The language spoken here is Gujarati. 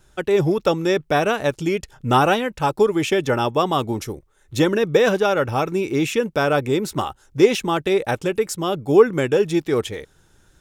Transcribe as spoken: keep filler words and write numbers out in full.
માટે હું તમને પેરા એથ્લીટ નારાયણ ઠાકુર વિશે જણાવવા માંગુ છું, જેમણે બે હજાર અઢારની એશિયન પેરા ગેમ્સમાં દેશ માટે એથ્લેટિક્સમાં ગોલ્ડ મેડલ જીત્યો છે.